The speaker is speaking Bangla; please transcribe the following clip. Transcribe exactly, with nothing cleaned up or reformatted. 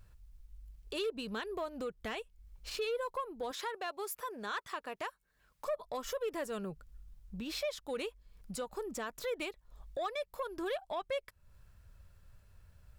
এই বিমানবন্দরটায় সেইরকম বসার ব্যবস্থা না থাকাটা খুব অসুবিধাজনক, বিশেষ করে যখন যাত্রীদের অনেকক্ষণ ধরে অপেক্ষা